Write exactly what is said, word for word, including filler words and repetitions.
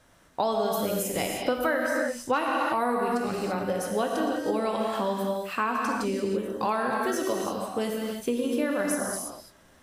all of those things today. But first, why are we talking about this? What does oral health have to do with our physical health, with taking care of ourselves?